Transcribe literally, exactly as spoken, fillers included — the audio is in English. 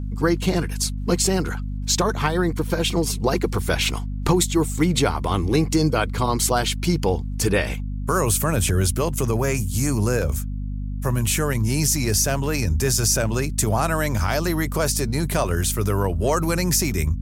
Great candidates like Sandra. Start hiring professionals like a professional. Post your free job on linkedin dot com slash people today. Burrow's furniture is built for the way you live. From ensuring easy assembly and disassembly to honoring highly requested new colors for their award-winning seating,